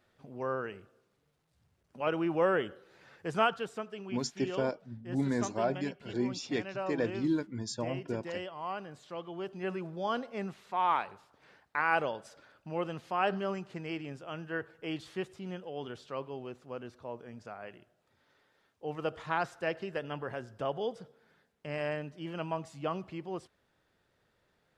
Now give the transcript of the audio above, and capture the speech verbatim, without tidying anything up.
worry. Why do we worry? It's not just something we Mostefa Boumezrag réussit à quitter la ville, mais se rend peu après. And struggle with. Nearly one in five adults, more than five million Canadians under age fifteen and older, struggle with what is called anxiety. Over the past decade, that number has doubled, and even amongst young people,